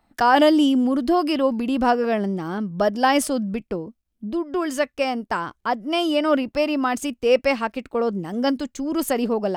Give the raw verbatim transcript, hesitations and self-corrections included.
ಕಾರಲ್ಲಿ ಮುರ್ದ್ಹೋಗಿರೋ ಬಿಡಿಭಾಗಗಳ್ನ ಬದ್ಲಾಯ್ಸೋದ್ ಬಿಟ್ಟು ದುಡ್ಡ್ ಉಳ್ಸಕ್ಕೆ ಅಂತ ಅದ್ನೇ ಏನೋ ರಿಪೇರಿ ಮಾಡ್ಸಿ ತೇಪೆ ಹಾಕಿಟ್ಕೊಳೋದು ನಂಗಂತೂ ಚೂರೂ ಸರಿಹೋಗಲ್ಲ.